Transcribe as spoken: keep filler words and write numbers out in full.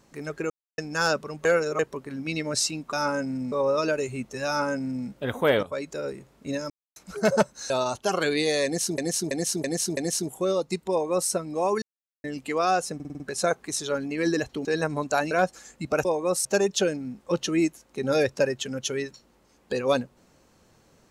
que no creo que den nada por un pre-order de Rogue, porque el mínimo es cinco dólares y te dan el juego el jueguito y, y nada más. Pero está re bien, es un, es un, es un, es un, es un juego tipo Ghosts and Goblins, en el que vas, empezás, qué sé yo, el nivel de las tumbas, en las montañas, y para Ghost estar hecho en ocho bits, que no debe estar hecho en ocho bits, pero bueno.